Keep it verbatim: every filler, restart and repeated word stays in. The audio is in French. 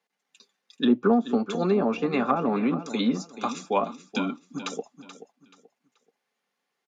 Les plans sont tournés en général en une prise, parfois deux ou trois.